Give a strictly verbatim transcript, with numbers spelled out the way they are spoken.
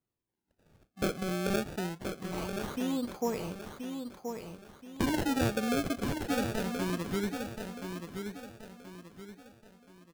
But the message is too important, too important. The message is too important.